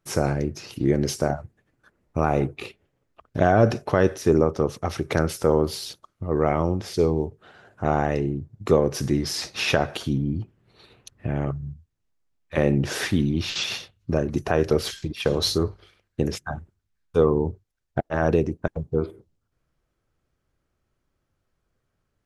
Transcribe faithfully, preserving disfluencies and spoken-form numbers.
side. You understand? Like I had quite a lot of African stores around, so I got this shaki um, and fish, like the Titus fish also. You understand? So I added the Titus.